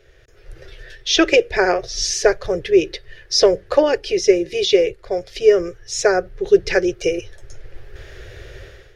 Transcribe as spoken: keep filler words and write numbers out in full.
Choqué par sa conduite, son co-accusé Vijay confirme sa brutalité.